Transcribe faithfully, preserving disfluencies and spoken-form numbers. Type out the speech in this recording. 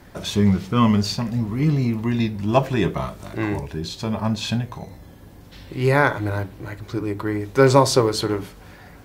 Seeing the film, there's something really, really lovely about that mm. quality. It's so uncynical. Yeah, I mean, I, I completely agree. There's also a sort of